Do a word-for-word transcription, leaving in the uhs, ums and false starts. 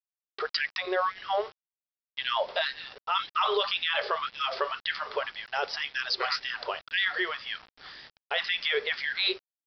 protecting their own home. You know, I'm I'm looking at it from uh, from a different point of view. Not saying that is my standpoint. I agree with you. I think if, if you're eight